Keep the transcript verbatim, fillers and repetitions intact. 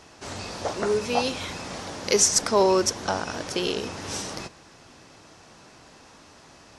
movie. It's called uh, the